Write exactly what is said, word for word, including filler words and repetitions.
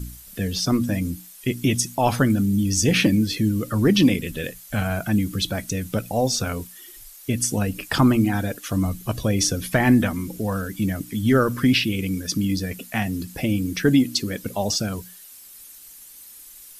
there's something, it, it's offering the musicians who originated it uh, a new perspective, but also it's like coming at it from a, a place of fandom, or, you know, you're appreciating this music and paying tribute to it, but also